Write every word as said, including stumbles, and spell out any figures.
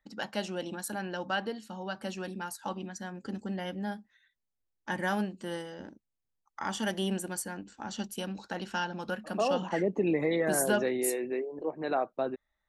بتبقى كاجوالي. مثلا لو بادل فهو كاجوالي مع صحابي، مثلا ممكن نكون لعبنا اراوند عشرة جيمز مثلا في عشرة ايام مختلفة على مدار كام اه شهر. الحاجات اللي هي بالظبط. زي زي نروح نلعب بادل